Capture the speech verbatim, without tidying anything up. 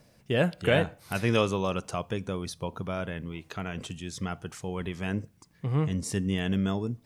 Yeah, great. Yeah, I think there was a lot of topic that we spoke about, and we kind of introduced Map It Forward event mm-hmm. in Sydney and in Melbourne.